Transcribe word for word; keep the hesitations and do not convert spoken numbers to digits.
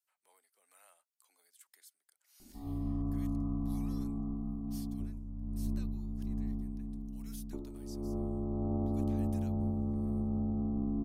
먹으니까 얼마나 건강에도 좋겠습니까? 그 무는 저는 쓰다고 흔히들 얘기했는데 어렸을 때부터 많이 썼어요. 무가 달더라고요.